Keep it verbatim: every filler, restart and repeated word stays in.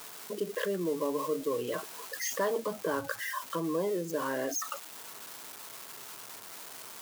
підтримував Годоя. Стань отак, а ми зараз.